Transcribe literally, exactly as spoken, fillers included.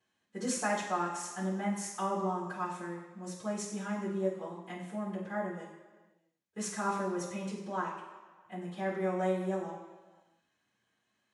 The dispatch box, an immense oblong coffer, was placed behind the vehicle and formed a part of it. This coffer was painted black, and the cabriolet yellow.